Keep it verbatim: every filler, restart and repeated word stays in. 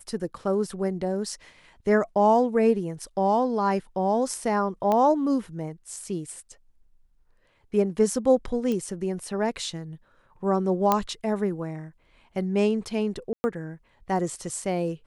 to the closed windows, there all radiance, all life, all sound, all movement ceased. The invisible police of the insurrection were on the watch everywhere and maintained order, that is to say,